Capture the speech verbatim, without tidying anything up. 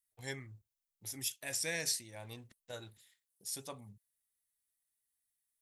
مهم بس مش اساسي. يعني انت ال- السيت اب